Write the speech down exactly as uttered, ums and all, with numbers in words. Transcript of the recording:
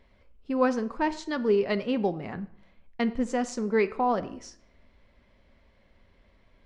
He was unquestionably an able man, and possessed some great qualities.